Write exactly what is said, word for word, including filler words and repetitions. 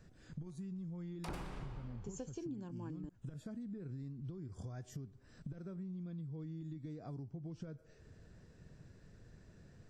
Ты совсем ненормальная. در شهر برلین دایر خواهد شد. در دوره نیمه نهایی لیگ اروپا باشد.